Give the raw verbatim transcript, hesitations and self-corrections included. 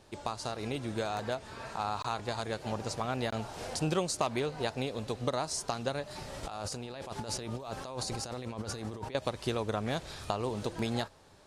Di pasar ini juga ada harga-harga uh, komoditas pangan yang cenderung stabil, yakni untuk beras standar uh, senilai empat belas ribu atau sekitar lima belas ribu rupiah per kilogramnya. Lalu untuk minyak